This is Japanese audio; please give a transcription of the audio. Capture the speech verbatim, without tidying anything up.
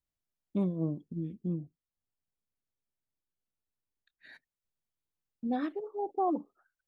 うんうんうんうん。なるほど。